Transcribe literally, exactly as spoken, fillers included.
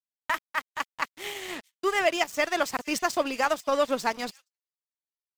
Tú deberías ser de los artistas obligados todos los años